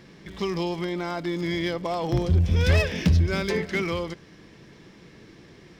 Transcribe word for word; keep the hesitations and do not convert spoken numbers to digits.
Ik geloof in haar die nu je behoort. Sinali geloof.